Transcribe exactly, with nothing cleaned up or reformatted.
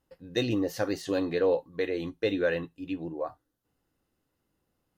Delhin ezarri zuen gero bere inperioaren hiriburua.